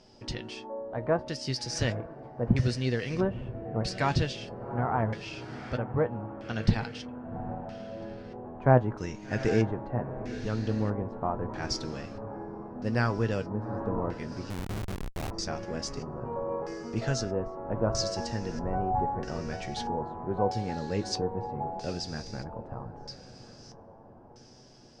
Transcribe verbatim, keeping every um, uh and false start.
Augustus used to say that he was neither English, nor Scottish, nor Irish, but a Briton unattached. Tragically, at the age of ten, young De Morgan's father passed away. The now widowed Missus De Morgan became Southwest England. Because of this, Augustus attended many different elementary schools, resulting in a late surfacing of his mathematical talents.